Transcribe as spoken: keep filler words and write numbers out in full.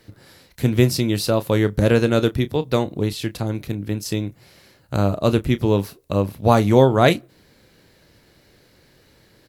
convincing yourself why you're better than other people. Don't waste your time convincing uh, other people of, of why you're right.